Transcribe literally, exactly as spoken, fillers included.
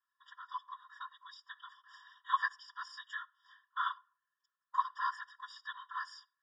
qui j'adore comment c'est un écosystème de fou. Et en fait, ce qui se passe, c'est que bah, quand tu as cet écosystème en place,